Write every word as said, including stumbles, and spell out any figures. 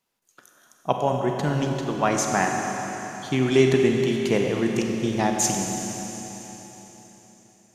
Upon returning to the wise man, he related in detail everything he had seen.